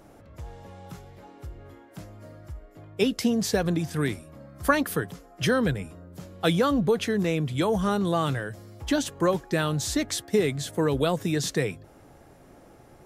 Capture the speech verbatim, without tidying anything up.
eighteen seventy-three. Frankfurt, Germany. A young butcher named Johann Lahner just broke down six pigs for a wealthy estate.